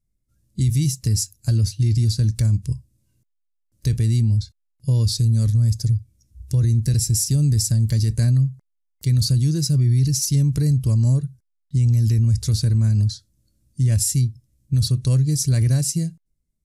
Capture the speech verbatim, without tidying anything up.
y vistes a los lirios del campo. Te pedimos, oh Señor nuestro, por intercesión de San Cayetano, que nos ayudes a vivir siempre en tu amor y en el de nuestros hermanos, y así nos otorgues la gracia